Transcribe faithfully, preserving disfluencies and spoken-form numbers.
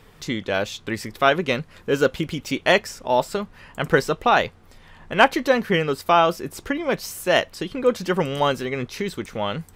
to three sixty-five again. There's a P P T X also, and press apply. And after you're done creating those files, it's pretty much set. So you can go to different ones and you're going to choose which one.